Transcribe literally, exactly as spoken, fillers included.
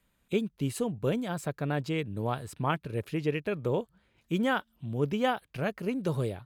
ᱤᱧ ᱛᱤᱥᱦᱚᱸ ᱵᱟᱹᱧ ᱟᱸᱥ ᱟᱠᱟᱱᱟ ᱡᱮ ᱱᱚᱶᱟ ᱥᱢᱟᱨᱴ ᱨᱮᱯᱷᱨᱤᱡᱟᱨᱮᱴᱚᱨ ᱫᱚ ᱤᱧᱟᱹᱜ ᱢᱩᱫᱤᱭᱟᱜ ᱴᱨᱟᱝᱠ ᱨᱮᱧ ᱫᱚᱦᱚᱭᱟ ᱾